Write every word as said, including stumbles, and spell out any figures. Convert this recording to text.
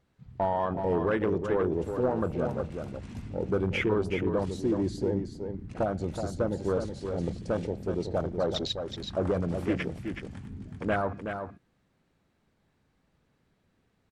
on a regulatory reform agenda that ensures that we don't see these same kinds of systemic risks and the potential for this kind of crisis again in the future. Now, now.